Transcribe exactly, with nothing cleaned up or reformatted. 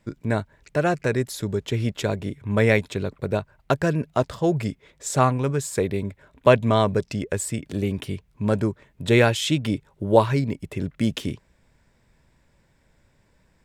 ꯅ ꯇꯔꯥꯇꯔꯦꯠ ꯁꯨꯕ ꯆꯍꯤꯆꯥꯒꯤ ꯃꯌꯥꯏ ꯆꯜꯂꯛꯄꯗ ꯑꯀꯟ ꯑꯊꯧꯒꯤ ꯁꯥꯡꯂꯕ ꯁꯩꯔꯦꯡ ꯄꯗꯃꯥꯕꯇꯤ ꯑꯁꯤ ꯂꯦꯡꯈꯤ, ꯃꯗꯨ ꯖꯌꯥꯁꯤꯒꯤ ꯋꯥꯍꯩꯅ ꯏꯊꯤꯜ ꯄꯤꯈꯤ꯫